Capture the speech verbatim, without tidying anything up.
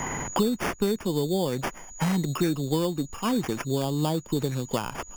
Great spiritual rewards and great worldly prizes were alike within her grasp.